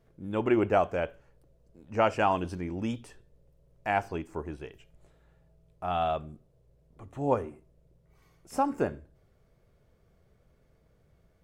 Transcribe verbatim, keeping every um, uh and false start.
Nobody would doubt that. Josh Allen is an elite athlete for his age. Um, but boy, something.